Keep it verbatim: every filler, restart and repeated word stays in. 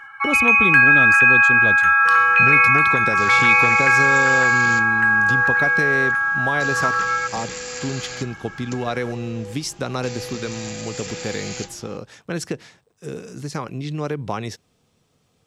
Vreau să mă plimb un an să văd ce-mi place. Mult, mult contează și contează, din păcate, mai ales atunci când copilul are un vis, dar nu are destul de multă putere încât să... Mai ales că, îți dai seama, nici nu are bani